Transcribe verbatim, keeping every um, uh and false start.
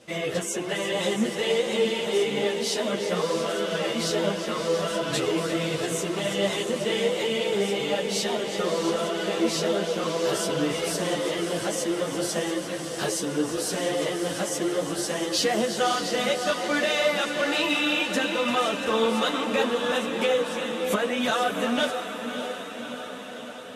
हसनैन दे अरशों अरशों जोड़े हसनैन दे अरशों अरशों हसन हुसैन हसन हुसैन हसन हुसैन हसन हुसैन शहजादे कपड़े अपनी जगमा तो मंगन लगे फरियाद न